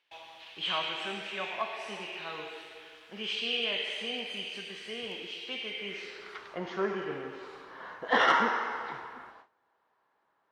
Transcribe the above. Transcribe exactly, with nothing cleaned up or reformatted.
Ich habe fünf Joch Ochsen gekauft und ich gehe jetzt hin, sie zu besehen. Ich bitte dich, entschuldige mich.